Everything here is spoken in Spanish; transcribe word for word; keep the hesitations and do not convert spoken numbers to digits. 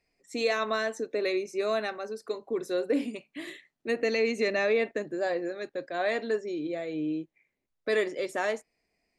sí ama su televisión, ama sus concursos de, de televisión abierta, entonces a veces me toca verlos y, y ahí, pero él, él sabe